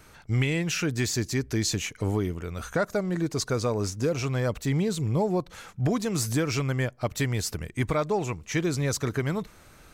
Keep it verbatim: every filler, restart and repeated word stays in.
Меньше десяти тысяч выявленных. Как там Мелита сказала, сдержанный оптимизм? Ну вот, будем сдержанными оптимистами. И продолжим через несколько минут.